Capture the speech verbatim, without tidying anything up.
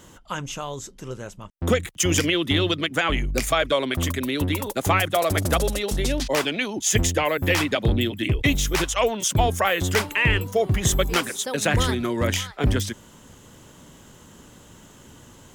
I'm Charles de Ledesma. Quick, choose a meal deal with McValue. The five dollar McChicken meal deal, the five dollar McDouble meal deal, or the new six dollar Daily Double meal deal. Each with its own small fries, drink, and four-piece McNuggets. So There's actually no rush. I'm just... A-